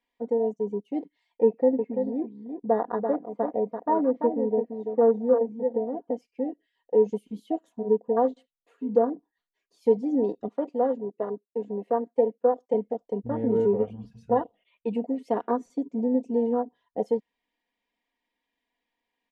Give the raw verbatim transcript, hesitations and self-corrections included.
t'intéresses des études. Et comme tu dis, bah, en fait, ça aide pas le fait qu'on doit choisir, et cetera. Parce que euh, je suis sûre que ça en décourage plus d'un qui se disent, mais en fait, là, je me ferme, je me ferme telle porte, telle porte, telle porte, Ouais, mais ouais, je voilà, non, c'est vérifie ça. pas. Et du coup, ça incite limite les gens à se